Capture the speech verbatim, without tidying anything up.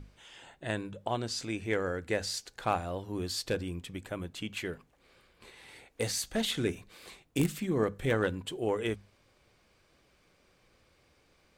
And honestly, here our guest, Kyle, who is studying to become a teacher. Especially if you're a parent or if